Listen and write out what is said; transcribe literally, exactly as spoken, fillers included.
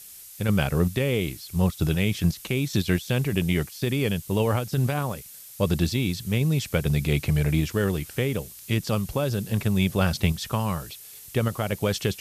in a matter of days. Most of the nation's cases are centered in New York City and in the lower Hudson Valley. While the disease, mainly spread in the gay community, is rarely fatal, it's unpleasant and can leave lasting scars. Democratic Westchester